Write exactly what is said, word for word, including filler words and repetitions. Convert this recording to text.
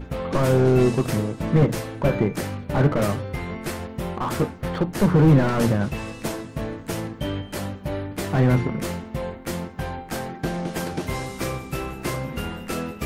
うこともね、こうやってあるから、あ、そ、ちょっと古いなぁ、みたいな、ありますよね。